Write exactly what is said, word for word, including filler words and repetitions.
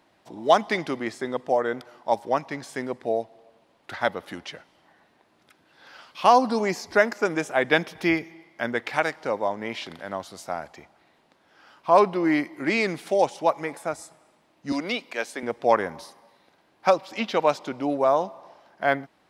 wanting to be Singaporean, of wanting Singapore to have a future. How do we strengthen this identity and the character of our nation and our society? How do we reinforce what makes us unique as Singaporeans? Helps each of us to do well and